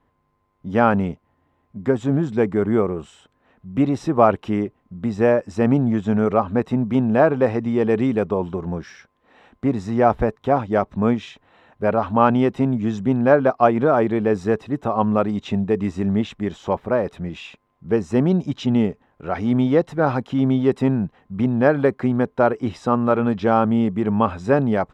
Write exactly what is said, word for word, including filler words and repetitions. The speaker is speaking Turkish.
Yani gözümüzle görüyoruz. Birisi var ki bize zemin yüzünü rahmetin binlerle hediyeleriyle doldurmuş. Bir ziyafetkâh yapmış ve rahmaniyetin yüzbinlerle ayrı ayrı lezzetli taamları içinde dizilmiş bir sofra etmiş ve zemin içini rahimiyet ve hakimiyetin binlerle kıymetdar ihsanlarını cami bir mahzen yapmış.